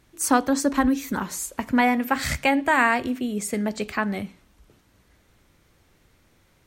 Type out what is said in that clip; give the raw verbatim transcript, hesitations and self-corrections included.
eto dros y penwythnos ac mae e'n fachgen da i fi sy'n medru canu.